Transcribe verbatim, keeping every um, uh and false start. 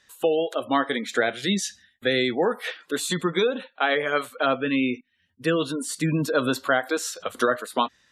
full of marketing strategies. They work. They're super good. I have uh, been a diligent student of this practice of direct response.